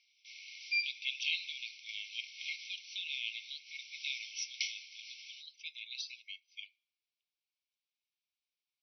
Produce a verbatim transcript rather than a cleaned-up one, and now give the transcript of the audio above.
attingendo una curva di rafforzare il suo corpo per un fedele servizio.